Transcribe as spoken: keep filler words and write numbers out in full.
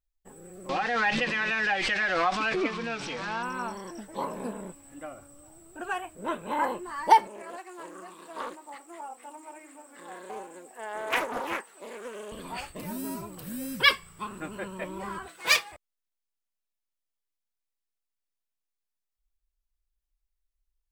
ഓരോ വലിയ ദേവലുണ്ട് അയച്ചേട്ടാ രോമം നോക്കി